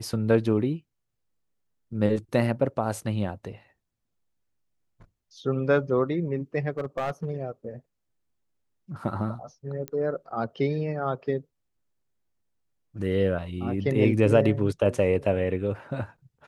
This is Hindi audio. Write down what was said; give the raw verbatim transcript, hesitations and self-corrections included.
सुंदर जोड़ी मिलते हैं पर पास नहीं आते। सुंदर जोड़ी मिलते हैं पर पास नहीं आते हैं। हाँ। पास में तो यार आंखें ही हैं, आंखें। दे भाई, आंखें एक मिलती जैसा नहीं हैं। पूछना चाहिए था मेरे को।